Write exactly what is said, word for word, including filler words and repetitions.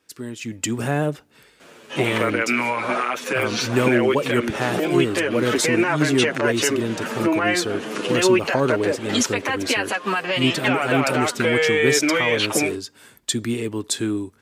experience you do have, and um, know what your path is. What are some of the easier ways to get into clinical research? What are some of the harder ways to get into clinical research? You need to, I need to understand what your risk tolerance is to be able to